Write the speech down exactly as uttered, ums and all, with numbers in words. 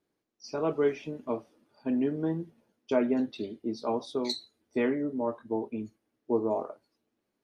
Celebration of Hanuman Jayanti is also very remarkable in Warora.